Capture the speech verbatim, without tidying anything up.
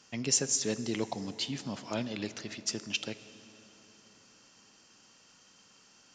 Eingesetzt werden die Lokomotiven auf allen elektrifizierten Strecken.